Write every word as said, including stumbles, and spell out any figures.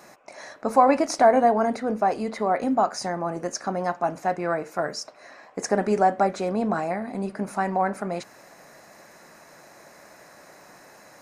Before we get started, I wanted to invite you to our inbox ceremony that's coming up on February first. It's going to be led by Jamie Meyer, and you can find more information